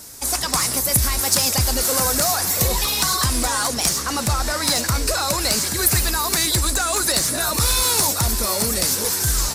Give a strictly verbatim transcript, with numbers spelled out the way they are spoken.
Take a rhyme, cause it's time for change like a nickel or a north. I'm Roman, I'm a barbarian, I'm Conan. You was sleeping on me, you was dozing. Now move, I'm Conan.